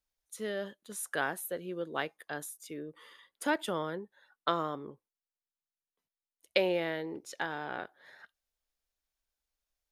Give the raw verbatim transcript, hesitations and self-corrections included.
to discuss that he would like us to touch on. Um, and uh,